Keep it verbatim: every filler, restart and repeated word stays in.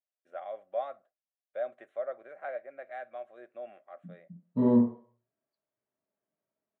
يزعقوا في بعض، فاهم، تتفرج وتضحك اكنك قاعد معاهم في اوضه نومهم حرفيا. امم